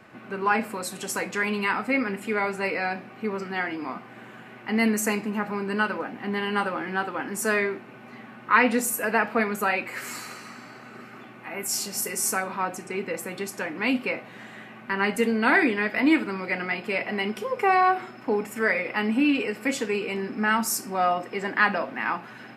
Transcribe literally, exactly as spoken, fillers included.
the life force was just like draining out of him, and a few hours later he wasn't there anymore. And then the same thing happened with another one, and then another one, another one. And so I just at that point was like, it's just, it's so hard to do this. They just don't make it. And I didn't know, you know, if any of them were going to make it. And then Kinka pulled through, and he officially in Mouse World is an adult now.